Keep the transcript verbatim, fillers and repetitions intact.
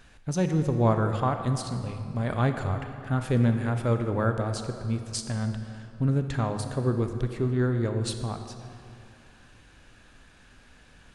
As I drew the water hot instantly, my eye caught, half in and half out of the wire basket beneath the stand, one of the towels covered with peculiar yellow spots.